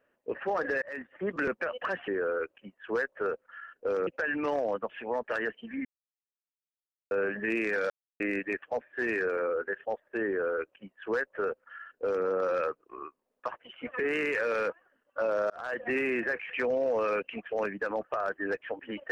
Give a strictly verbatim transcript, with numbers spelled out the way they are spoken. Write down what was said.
Au fond, elle, elle cible le père presse euh, qui souhaite euh, principalement dans ce volontariat civil euh, les, euh, les les Français euh, les Français euh, qui souhaitent euh, participer euh, euh, à des actions euh, qui ne sont évidemment pas des actions militaires.